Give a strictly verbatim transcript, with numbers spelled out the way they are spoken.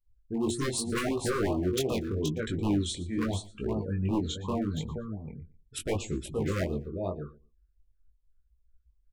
It was this very hole which echoed to his laughter and his crying, especially to the lad of the ladder.